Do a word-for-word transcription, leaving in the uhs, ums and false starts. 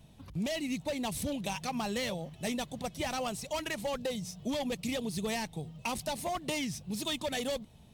Meli ilikuwa inafunga kama leo na inakupatia allowance only four days. Uwe umekiria mzigo yako. After four days mzigo iko Nairobi.